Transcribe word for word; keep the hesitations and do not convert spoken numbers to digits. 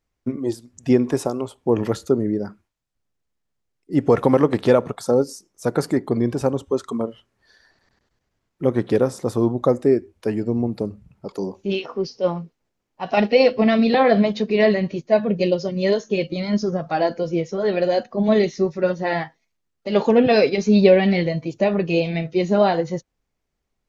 mis dientes sanos por el resto de mi vida. Y poder comer lo que quiera, porque, ¿sabes? Sacas que con dientes sanos puedes comer lo que quieras. La salud bucal te, te ayuda un montón a todo. Sí, justo. Aparte, bueno, a mí la verdad me choca ir al dentista porque los sonidos que tienen sus aparatos y eso, de verdad, cómo les sufro. O sea, te lo juro, lo- yo sí lloro en el dentista porque me empiezo a desesperar.